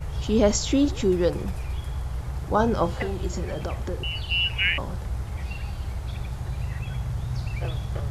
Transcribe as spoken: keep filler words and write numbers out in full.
She has three children, one of whom is an adopted child.